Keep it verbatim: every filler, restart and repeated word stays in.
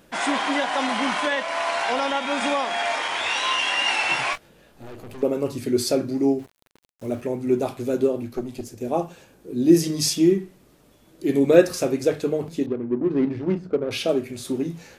Soutenir comme vous le faites, on en a besoin. Quand on voit maintenant qu'il fait le sale boulot, en l'appelant le Dark Vador du comique, et cetera, les initiés et nos maîtres savent exactement qui est Jamel Debbouze et ils jouissent comme un chat avec une souris